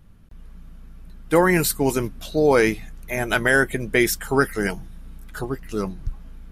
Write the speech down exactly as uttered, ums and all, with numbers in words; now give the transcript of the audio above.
Dorian schools employ an American-based curriculum. curriculum.